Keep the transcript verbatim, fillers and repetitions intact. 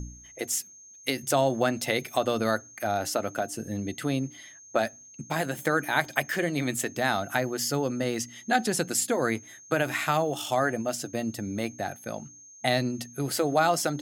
It's it's all one take, although there are uh, subtle cuts in between. But by the third act, I couldn't even sit down. I was so amazed, not just at the story, but of how hard it must have been to make that film. And so while sometimes